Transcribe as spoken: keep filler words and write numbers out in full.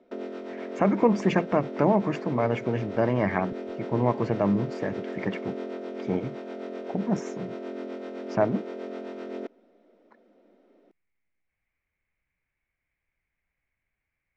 Sabe quando você já tá tão acostumado às coisas darem errado, que quando uma coisa dá muito certo, tu fica tipo, quê? Como assim? Sabe?